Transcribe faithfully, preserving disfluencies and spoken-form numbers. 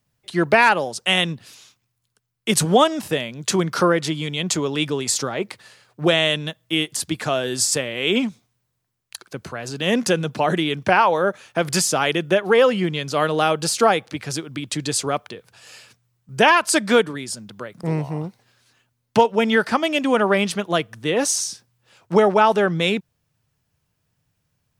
your battles. And it's one thing to encourage a union to illegally strike when it's because, say, the president and the party in power have decided that rail unions aren't allowed to strike because it would be too disruptive. That's a good reason to break the mm-hmm. law. But when you're coming into an arrangement like this, where while there may